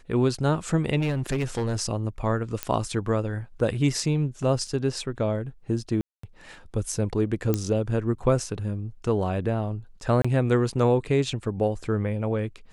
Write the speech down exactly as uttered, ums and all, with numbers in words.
It was not from any unfaithfulness on the part of the foster brother that he seemed thus to disregard his duty, but simply because Zeb had requested him to lie down, telling him there was no occasion for both to remain awake.